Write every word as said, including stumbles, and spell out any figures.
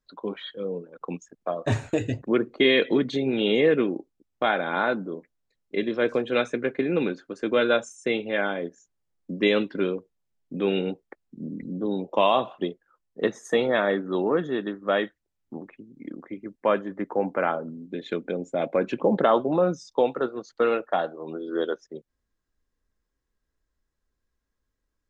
do colchão, né, como se fala. Porque o dinheiro parado, ele vai continuar sempre aquele número. Se você guardar cem reais dentro de um, de um cofre, esses cem reais hoje, ele vai... O que, o que que pode te comprar? Deixa eu pensar. Pode comprar algumas compras no supermercado, vamos dizer assim.